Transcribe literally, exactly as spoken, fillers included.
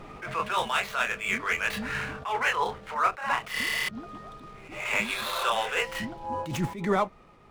To fulfill my side of the agreement, a riddle for a bat. Can you solve it? Did you figure out